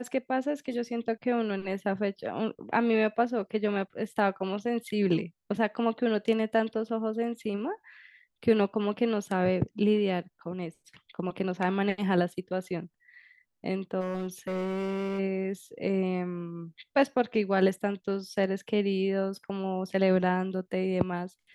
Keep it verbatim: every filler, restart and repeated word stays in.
qué pasa? Es que yo siento que uno en esa fecha, un- a mí me pasó que yo me estaba como sensible, o sea, como que uno tiene tantos ojos encima que uno como que no sabe lidiar con eso, como que no sabe manejar la situación. Entonces, em, pues porque igual están tus seres queridos como celebrándote y demás.